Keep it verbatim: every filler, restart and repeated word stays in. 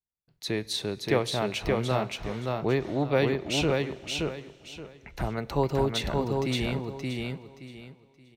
这次掉下城的为五百勇士，他们偷偷潜入敌营。